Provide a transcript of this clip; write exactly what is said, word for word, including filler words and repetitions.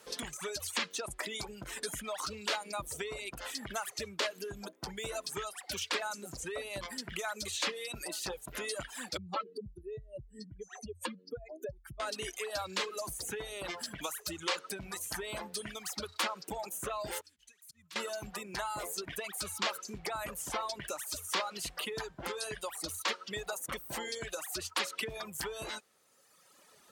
Du willst Features kriegen, ist noch ein langer Weg. Nach dem Battle mit mir wirst du Sterne sehen. Gern geschehen, ich helf dir im Handumdrehen. Gib dir Feedback, denn Quali eher null aus zehn. Was die Leute nicht sehen, du nimmst mit Tampons auf, steckst sie dir in die Nase, denkst es macht einen geilen Sound. Das ist zwar nicht Kill Bill, doch es gibt mir das Gefühl, dass ich dich killen will.